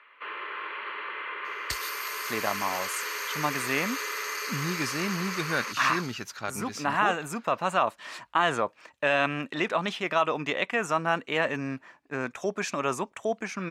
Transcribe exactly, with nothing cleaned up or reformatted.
Fledermaus. Schon mal gesehen? Nie gesehen, nie gehört. Ich schäme mich jetzt gerade ein bisschen. Na, super, pass auf. Also, ähm, lebt auch nicht hier gerade um die Ecke, sondern eher in äh, tropischen oder subtropischen